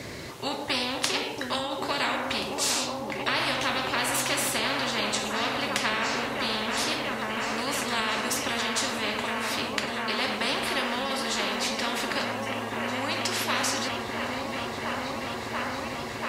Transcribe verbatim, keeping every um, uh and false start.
o Pink ou o Coral Pix. Ai, eu tava quase esquecendo, gente. Vou aplicar o Pink nos lábios pra gente ver como fica. Ele é bem cremoso, gente, então fica muito fácil de...